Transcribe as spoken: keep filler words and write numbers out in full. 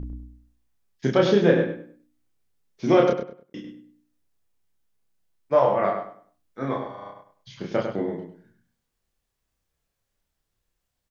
C'est pas chez elle. Sinon, elle... Non, voilà. Non, non. Je préfère qu'on